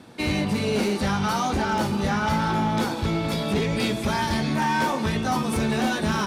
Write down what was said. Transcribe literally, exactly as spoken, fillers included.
ที่จะเอาทำยาที่มีแฟนแล้วไม่ต้องเสนอหน้า